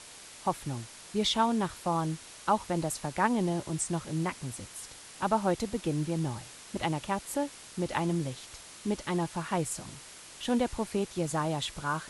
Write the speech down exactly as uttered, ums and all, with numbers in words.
Hoffnung. Wir schauen nach vorn, auch wenn das Vergangene uns noch im Nacken sitzt. Aber heute beginnen wir neu. Mit einer Kerze, mit einem Licht, mit einer Verheißung. Schon der Prophet Jesaja sprach